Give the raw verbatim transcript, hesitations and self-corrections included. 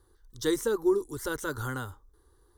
जैसा गुळ उसाचा घाणा।